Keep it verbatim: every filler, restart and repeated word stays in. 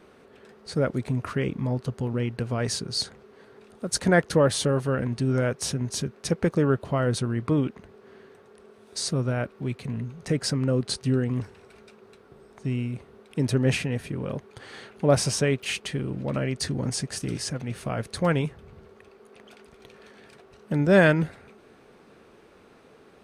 so that we can create multiple RAID devices. Let's connect to our server and do that, since it typically requires a reboot, so that we can take some notes during the intermission, if you will. We'll S S H to one ninety-two dot one sixty-eight dot seventy-five dot twenty, and then